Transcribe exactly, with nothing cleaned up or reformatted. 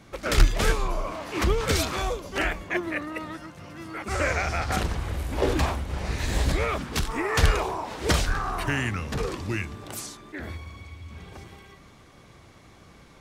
Kano wins.